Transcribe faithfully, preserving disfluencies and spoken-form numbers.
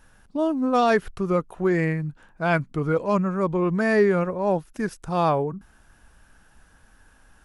Long life to the Queen and to the honorable mayor of this town.